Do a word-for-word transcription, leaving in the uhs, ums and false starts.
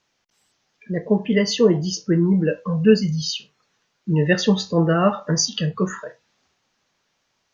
La compilation est disponible en deux éditions, une version standard ainsi qu'un coffret.